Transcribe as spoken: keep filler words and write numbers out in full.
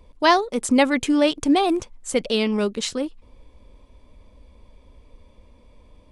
Well, it's never too late to mend, said Anne roguishly.